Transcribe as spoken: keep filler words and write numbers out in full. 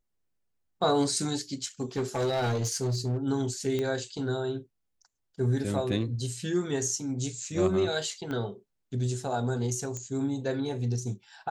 Ah, uns filmes que, tipo, que eu falo, ah, esses são filmes, não sei, eu acho que não, hein? Que eu viro e Você não falo, tem? de filme, assim, de filme eu Aham. acho que não. Tipo, de falar, mano, esse é o filme da minha vida, assim.